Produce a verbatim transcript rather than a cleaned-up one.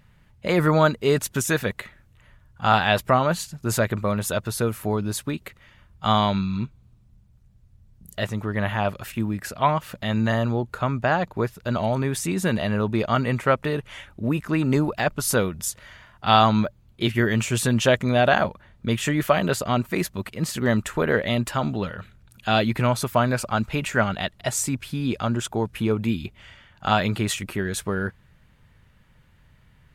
Hey everyone, it's Pacific. Uh, as promised, the second bonus episode for this week. Um, I think we're going to have a few weeks off, and then we'll come back with an all-new season, and it'll be uninterrupted weekly new episodes. Um, if you're interested in checking that out, make sure you find us on Facebook, Instagram, Twitter, and Tumblr. Uh, you can also find us on Patreon at scp underscore pod, uh, in case you're curious where